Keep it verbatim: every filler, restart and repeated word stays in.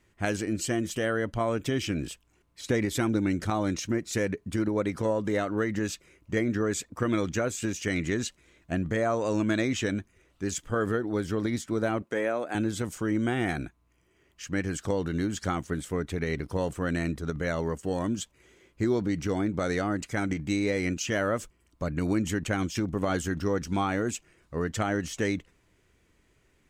has incensed area politicians. State Assemblyman Colin Schmidt said due to what he called the outrageous, dangerous criminal justice changes and bail elimination, this pervert was released without bail and is a free man. Schmidt has called a news conference for today to call for an end to the bail reforms. He will be joined by the Orange County D A and Sheriff, but New Windsor Town Supervisor George Myers, a retired state